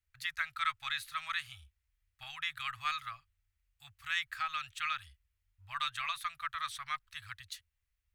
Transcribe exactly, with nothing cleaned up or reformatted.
ଆଜି ତାଙ୍କର ପରିଶ୍ରମରେ ହିଁ ପୌଡ଼ି ଗଢ଼ୱାଲର ଉଫ୍ରୈଖାଲ ଅଞ୍ଚଳରେ ବଡ଼ ଜଳ ସଙ୍କଟର ସମାପ୍ତି ଘଟିଛି।